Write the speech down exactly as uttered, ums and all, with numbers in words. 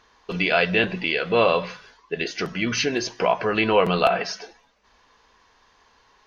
of the identity above, the distribution is properly normalized.